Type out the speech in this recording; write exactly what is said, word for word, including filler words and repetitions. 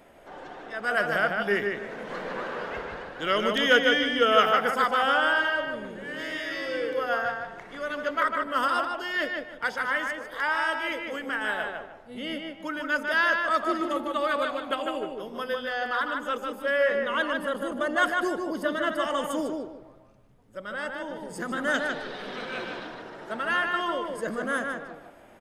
يا بلد هبلي العمودية دي حاجة صعبة أوي. ايوه ايوه انا مجمعكم النهارده عشان عايزكم في حاجة مهمة أوي. ايه كل الناس جت؟ اه كله موجود اهو يا بلبندقون. امال المعلم زرزور فين؟ المعلم زرزور بلغته وزماناته على وصول. زماناته؟ زماناته زماناته زماناته